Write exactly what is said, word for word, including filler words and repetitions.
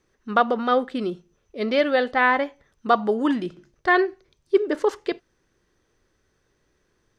Mbabba mawkini e nder weltare, Mbabba wulli tan yimɓe fof keɓ